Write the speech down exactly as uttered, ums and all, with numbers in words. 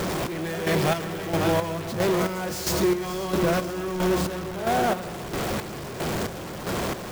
هر مواطن هستی و در روز